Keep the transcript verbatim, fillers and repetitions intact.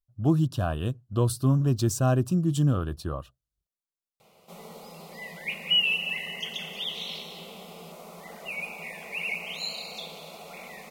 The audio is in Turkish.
Bu hikaye, dostluğun ve cesaretin gücünü öğretiyor.